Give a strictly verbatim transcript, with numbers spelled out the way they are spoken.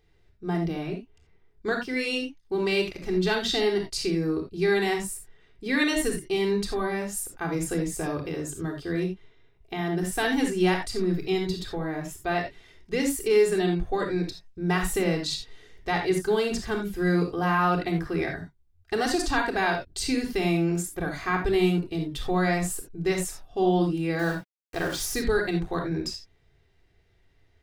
Monday, Mercury will make a conjunction to Uranus. Uranus is in Taurus, obviously, so is Mercury. And the sun has yet to move into Taurus, but this is an important message that is going to come through loud and clear. And let's just talk about two things that are happening in Taurus this whole year that are super important.